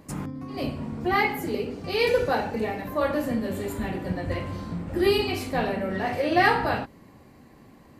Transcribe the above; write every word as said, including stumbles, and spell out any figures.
പ്ലാന്റ്സിലെ ഏത് പാർട്ടിലാണ് ഫോട്ടോസിന്തസിസ് നടക്കുന്നത്? ഗ്രീനിഷ് കളറുള്ള എല്ലാ പാർട്ടി